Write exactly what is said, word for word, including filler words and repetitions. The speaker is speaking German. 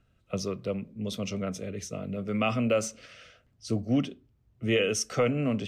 Also da muss man schon ganz ehrlich sein. Wir machen das so gut wir es können und